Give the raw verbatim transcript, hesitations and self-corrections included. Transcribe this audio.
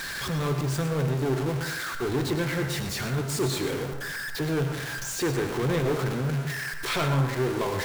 碰到第三个问题就是说，我觉得这边还是挺强的自觉的，就是这在国内我可能盼望是老